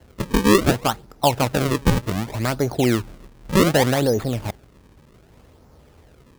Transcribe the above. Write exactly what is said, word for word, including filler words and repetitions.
ออกจากเป็นผมสามารถไปคุยเพิ่มเติมได้เลยใช่ไหมครับ